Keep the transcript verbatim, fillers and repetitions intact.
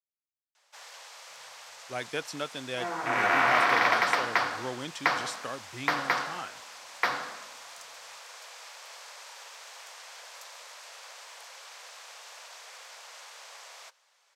Like, that's nothing that, you know, you have to like sort of grow into. Just start being on time.